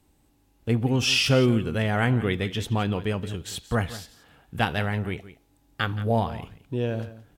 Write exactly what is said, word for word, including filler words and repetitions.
They will show that they are angry. They just might not be able to express that they're angry and why. Yeah.